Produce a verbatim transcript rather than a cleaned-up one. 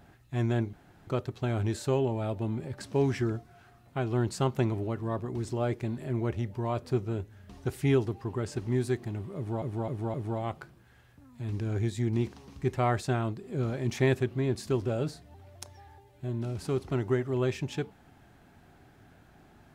and then got to play on his solo album, Exposure. I learned something of what Robert was like and, and what he brought to the, the field of progressive music and of, of, of, of, of rock. And uh, his unique guitar sound uh, enchanted me and still does. And uh, so it's been a great relationship.